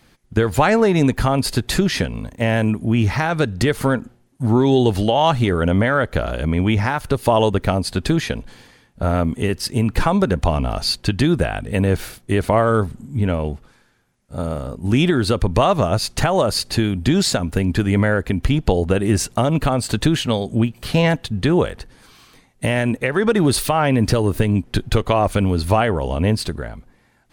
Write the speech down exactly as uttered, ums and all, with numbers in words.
They're violating the Constitution, and we have a different rule of law here in America. I mean, we have to follow the Constitution. Um, it's incumbent upon us to do that. And if if our, you know, uh, leaders up above us tell us to do something to the American people that is unconstitutional, we can't do it. And everybody was fine until the thing t- took off and was viral on Instagram.